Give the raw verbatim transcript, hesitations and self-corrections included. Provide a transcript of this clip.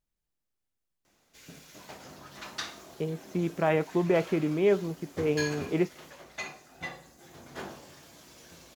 Esse Praia Clube é aquele mesmo que tem... Eles...